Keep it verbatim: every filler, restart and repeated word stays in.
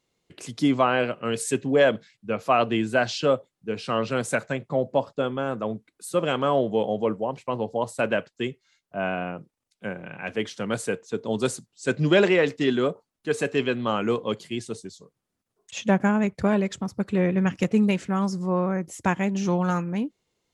cliquer vers un site web, de faire des achats, de changer un certain comportement. Donc, ça, vraiment, on va, on va le voir. Puis je pense qu'on va pouvoir s'adapter euh, euh, avec justement cette, cette, on dirait, cette nouvelle réalité-là que cet événement-là a créé, ça, c'est sûr. Je suis d'accord avec toi, Alex. Je ne pense pas que le, le marketing d'influence va disparaître du jour au lendemain.